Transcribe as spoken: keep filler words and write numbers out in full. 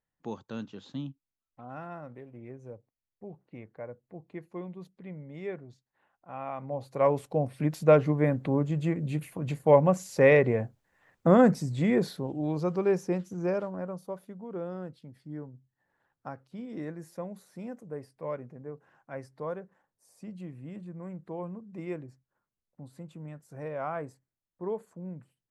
importante assim? Ah, beleza. Por quê, cara? Porque foi um dos primeiros a mostrar os conflitos da juventude de, de, fo- de forma séria. Antes disso, os adolescentes eram, eram só figurante em filme. Aqui eles são o centro da história, entendeu? A história se divide no entorno deles, com sentimentos reais, profundos.